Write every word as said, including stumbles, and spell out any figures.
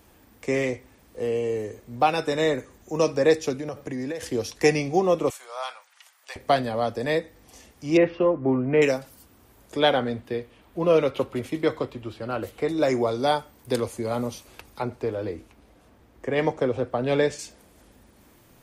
que eh, van a tener unos derechos y unos privilegios que ningún otro ciudadano de España va a tener, y eso vulnera claramente uno de nuestros principios constitucionales, que es la igualdad de los ciudadanos ante la ley. Creemos que los españoles